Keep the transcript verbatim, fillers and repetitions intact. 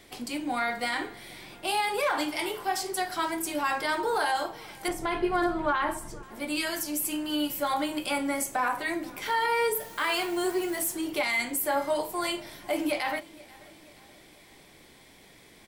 can do more of them. And yeah, leave any questions or comments you have down below. This might be one of the last videos you see me filming in this bathroom because I am moving this weekend, so hopefully I can get everything